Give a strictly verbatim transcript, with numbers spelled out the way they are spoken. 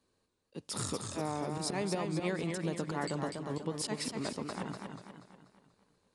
Het, uh, we zijn wel meer intim met elkaar dan dat we bijvoorbeeld seks hebben met elkaar.